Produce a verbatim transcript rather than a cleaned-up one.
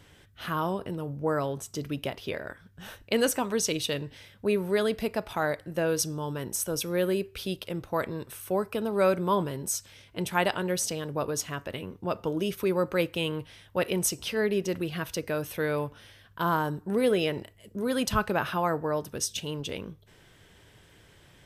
How in the world did we get here? In this conversation, we really pick apart those moments, those really peak important fork in the road moments, and try to understand what was happening, what belief we were breaking, what insecurity did we have to go through, um, really, and really talk about how our world was changing.